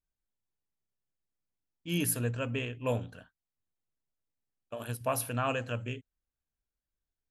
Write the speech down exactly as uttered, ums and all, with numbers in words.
Isso, letra B, lontra. Então, resposta final, letra B.